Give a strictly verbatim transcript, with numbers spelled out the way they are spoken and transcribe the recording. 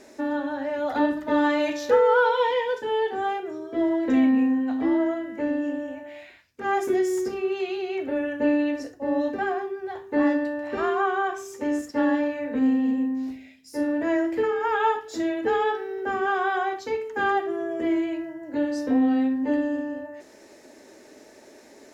Of my childhood I'm loading of thee, as the steamer leaves Oban and passes Tiree. Soon I'll capture the magic that lingers for me.